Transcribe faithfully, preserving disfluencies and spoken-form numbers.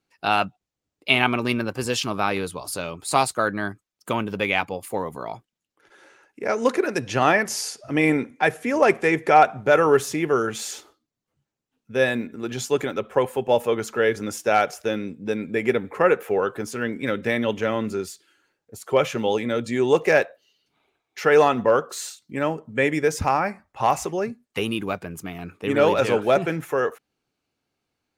Uh, and I'm going to lean in the positional value as well. So Sauce Gardner going to the Big Apple, four overall. Yeah, looking at the Giants, I mean, I feel like they've got better receivers than just looking at the Pro Football Focus grades and the stats than than they get them credit for, considering, you know, Daniel Jones is is questionable. You know, do you look at Treylon Burks, you know, maybe this high, possibly? They need weapons, man. They you really know, as do. a weapon for